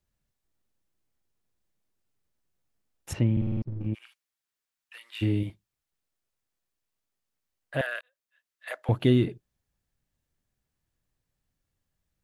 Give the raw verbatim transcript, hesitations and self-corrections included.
Sim, entendi. É, é porque